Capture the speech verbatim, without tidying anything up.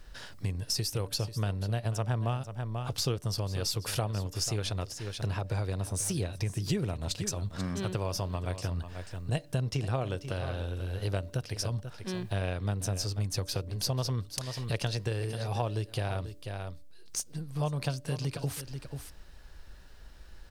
min syster också. Syster men också. Nej, ensam hemma, ensam hemma, absolut en sån jag såg fram emot att se och känna att den här behöver jag nästan se. Det är inte jul annars liksom. Mm. Så att det var sån man verkligen, nej, den tillhör lite eventet liksom. Mm. Men sen så minns jag också att sådana som, jag kanske inte har lika, var nog kanske inte lika ofta